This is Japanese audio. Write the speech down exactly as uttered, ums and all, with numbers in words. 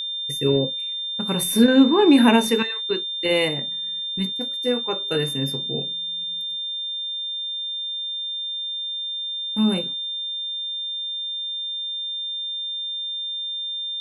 ですよ。だからすごい見晴らしが良くって、めちゃくちゃ良かったですね、そこ。はい。